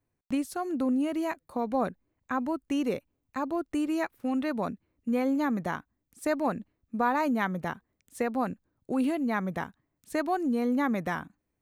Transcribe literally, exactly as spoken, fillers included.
ᱫᱤᱥᱚᱢ ᱫᱩᱱᱤᱭᱟᱹ ᱨᱮᱭᱟᱜ ᱠᱷᱚᱵᱚᱨ ᱟᱵᱚ ᱛᱤᱨᱮ ᱟᱵᱚ ᱛᱤ ᱨᱮᱭᱟᱜ ᱯᱷᱳᱱ ᱨᱮᱵᱚᱱ ᱧᱮᱞᱧᱟᱢ ᱮᱫᱟ, ᱥᱮᱵᱚᱱ ᱵᱟᱲᱟᱭ ᱧᱟᱢ ᱮᱫᱟ, ᱥᱮᱵᱚᱱ ᱩᱭᱦᱟᱹᱨ ᱧᱟᱢ ᱮᱫᱟ, ᱥᱮᱵᱚᱱ ᱧᱮᱞᱧᱟᱢ ᱮᱫᱟ ᱾